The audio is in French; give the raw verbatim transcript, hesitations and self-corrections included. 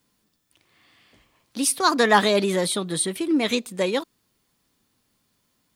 L'histoire de la réalisation de ce film mérite d'ailleurs